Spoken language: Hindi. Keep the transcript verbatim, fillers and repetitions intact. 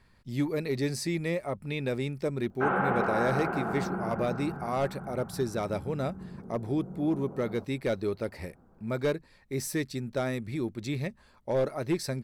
यूएन एजेंसी ने अपनी नवीनतम रिपोर्ट में बताया है कि विश्व आबादी आठ अरब से ज़्यादा होना अभूतपूर्व प्रगति का द्योतक है, मगर इससे चिंताएं भी उपजी हैं और अधिक संख्या